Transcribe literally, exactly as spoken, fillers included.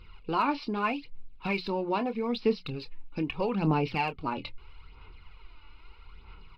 Last night I saw one of your sisters and told her my sad plight.